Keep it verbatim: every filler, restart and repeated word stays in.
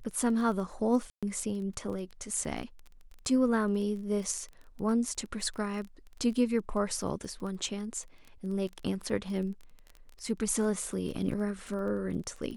but somehow the whole thing seemed to Lake to say, "Do allow me this once to prescribe, do give your poor soul this one chance." And Lake answered him superciliously and irreverently,